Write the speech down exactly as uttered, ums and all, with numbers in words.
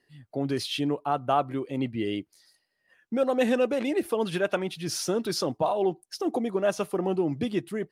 com destino à W N B A. Meu nome é Renan Bellini, falando diretamente de Santos e São Paulo. Estão comigo nessa formando um Big Three